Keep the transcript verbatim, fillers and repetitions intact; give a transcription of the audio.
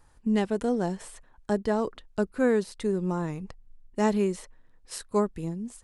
Nevertheless, a doubt occurs to the mind, that is, scorpions,